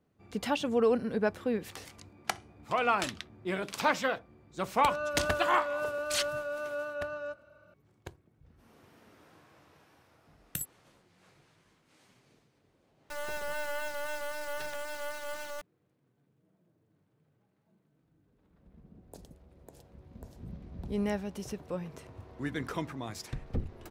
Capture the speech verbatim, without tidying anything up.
Die Tasche wurde unten überprüft. Fräulein, Ihre Tasche! Sofort! Da! You never disappoint. We've been compromised.